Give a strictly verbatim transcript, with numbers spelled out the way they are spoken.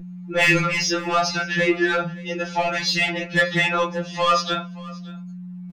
Man is a master trader in the foreign chain and campaign of the foster.